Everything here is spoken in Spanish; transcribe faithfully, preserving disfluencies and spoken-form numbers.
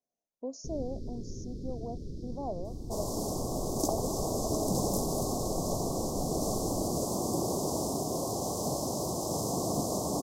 Posee un sitio web privado para comercializar